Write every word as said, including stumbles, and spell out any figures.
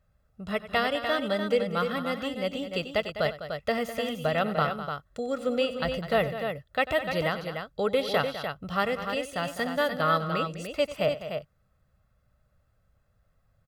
भट्टारिका मंदिर महानदी नदी के तट पर तहसील बरंबा, पूर्व में अथगढ़, कटक जिला, ओडिशा, भारत के सासंगा गाँव में स्थित है।